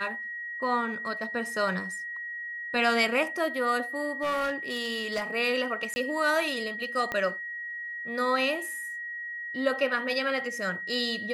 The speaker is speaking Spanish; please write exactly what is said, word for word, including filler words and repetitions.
con otras personas. Pero de resto, yo el fútbol y las reglas, porque sí he jugado y le implicó, pero no es lo que más me llama la atención. Y yo